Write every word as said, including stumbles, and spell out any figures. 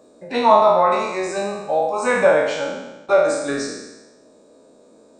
acting on the body is in opposite direction to the displacement.